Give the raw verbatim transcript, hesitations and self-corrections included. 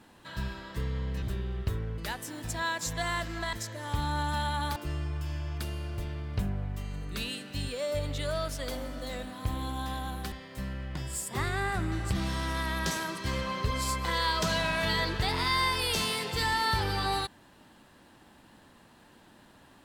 Got to touch that mascot, greet the angels in their heart. Sometimes we shower and angel.